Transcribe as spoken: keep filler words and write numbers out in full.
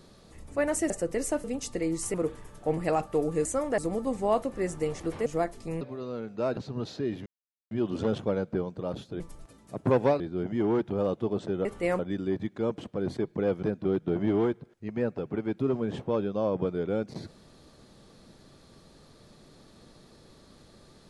Foi na sexta, terça-feira, vinte e três de setembro, como relatou o resumo do resumo do voto, o presidente do T J, Joaquim. Por unanimidade, seis mil duzentos e quarenta e um traço três. Aprovado em dois mil e oito, o relator conselheiro Lei de Campos, parecer prévio setenta e oito de dois mil e oito, emenda a Prefeitura Municipal de Nova Bandeirantes,